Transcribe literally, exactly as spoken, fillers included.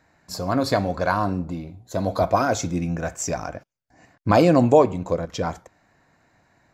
Insomma, noi siamo grandi, siamo capaci di ringraziare, ma io non voglio incoraggiarti.